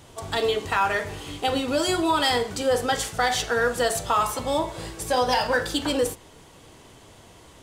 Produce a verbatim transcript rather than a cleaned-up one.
onion powder, and we really want to do as much fresh herbs as possible so that we're keeping this